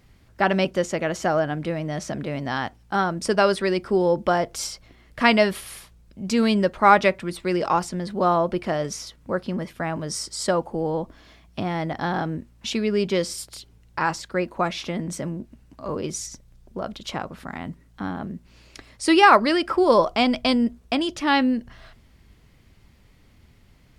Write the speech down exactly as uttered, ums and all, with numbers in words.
got to make this, I got to sell it, I'm doing this, I'm doing that. Um, so that was really cool, but kind of doing the project was really awesome as well because working with Fran was so cool. And um, she really just asked great questions and always loved to chat with Fran. Um, so yeah, really cool. And, and anytime